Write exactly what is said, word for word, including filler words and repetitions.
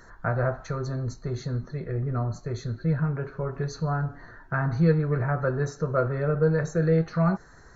and I have chosen station three, uh, you know, station three hundred for this one. And here you will have a list of available S L A trunks.